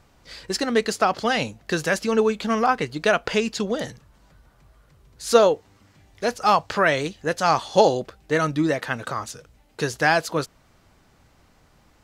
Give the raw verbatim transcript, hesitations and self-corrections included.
It's going to make us stop playing, because that's the only way you can unlock it. You got to pay to win. So let's all pray, let's all hope they don't do that kind of concept, because that's what's